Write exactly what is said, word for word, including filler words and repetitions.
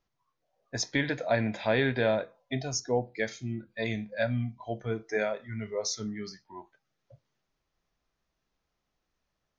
Es bildet einen Teil der Interscope-Geffen A and M-Gruppe der Universal Music Group.